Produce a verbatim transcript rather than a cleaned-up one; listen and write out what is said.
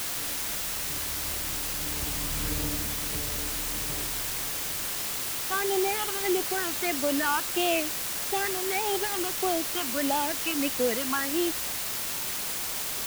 से बुला के सानू नहीं रंग से बुला के निकोर माही